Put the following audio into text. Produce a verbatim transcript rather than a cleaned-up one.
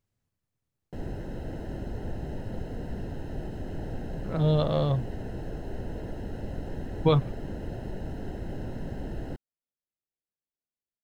اه اه. و-